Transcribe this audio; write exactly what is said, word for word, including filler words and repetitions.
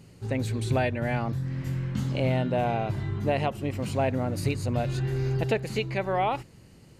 things from sliding around, and uh, that helps me from sliding around the seat so much. I took the seat cover off.